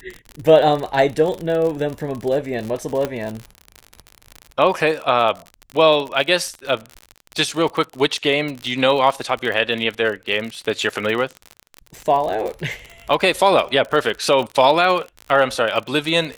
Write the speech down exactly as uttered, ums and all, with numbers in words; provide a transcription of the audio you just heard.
But um, I don't know them from Oblivion. What's Oblivion? Okay. Uh, well, I guess uh, just real quick, which game do you know off the top of your head? Any of their games that you're familiar with? Fallout. Okay, Fallout. Yeah, perfect. So Fallout, or I'm sorry, Oblivion